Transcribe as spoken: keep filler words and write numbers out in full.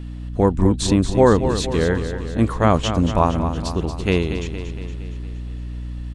Poor Brute seemed horribly scared and crouched in the bottom of its little cage.